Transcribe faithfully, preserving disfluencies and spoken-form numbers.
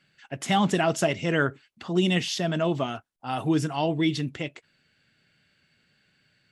a talented outside hitter, Polina Shemenova, uh, who is an all-region pick